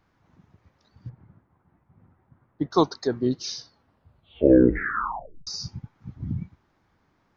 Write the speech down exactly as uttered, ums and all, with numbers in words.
Pickled cabbage.